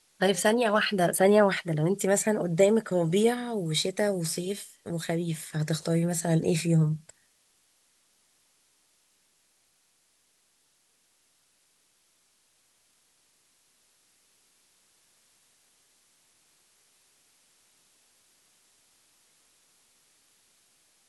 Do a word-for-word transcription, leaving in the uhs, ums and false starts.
طيب ثانية واحدة ثانية واحدة، لو انت مثلا قدامك ربيع وشتاء وصيف وخريف، هتختاري مثلا ايه فيهم؟